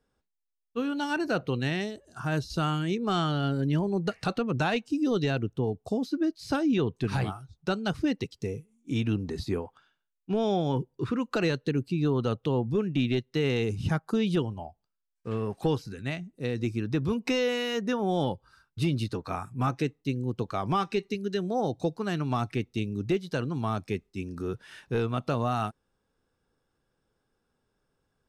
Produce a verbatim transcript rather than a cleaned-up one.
そういう流れだとね、林さん、今、日本のだ、例えば大企業であると、コース別採用っていうのがだんだん増えてきているんですよ。はい、もう、古くからやってる企業だと、分離入れてひゃく以上のコースでね、えー、できる。で、文系でも人事とか、マーケティングとか、マーケティングでも国内のマーケティング、デジタルのマーケティング、または、